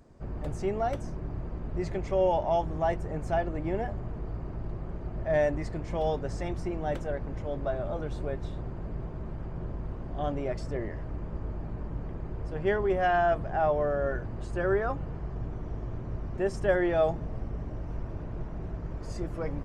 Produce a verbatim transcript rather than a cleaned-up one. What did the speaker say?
and scene lights. These control all the lights inside of the unit, and these control the same scene lights that are controlled by another switch on the exterior. So here we have our stereo. This stereo, see if I can